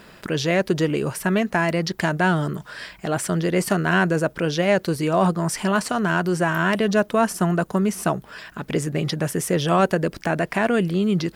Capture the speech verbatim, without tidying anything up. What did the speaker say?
projeto de lei orçamentária de cada ano. Elas são direcionadas a projetos e órgãos relacionados à área de atuação da comissão. A presidente da C C J, a deputada Caroline de